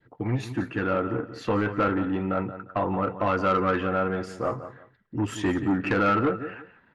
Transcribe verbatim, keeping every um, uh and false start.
Komünist ülkelerde, Sovyetler Birliği'nden kalma Azerbaycan, Ermenistan, Rusya gibi ülkelerde